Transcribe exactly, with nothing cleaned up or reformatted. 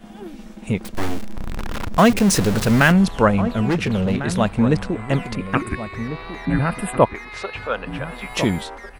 he explained. I consider that a man's brain originally is like a little empty apple. You have to stock such furniture as you choose.